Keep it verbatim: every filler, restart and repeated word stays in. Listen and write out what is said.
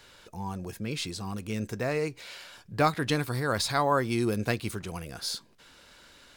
On with me, she's on again today, Doctor Jennifer Harris. How are you? And thank you for joining us.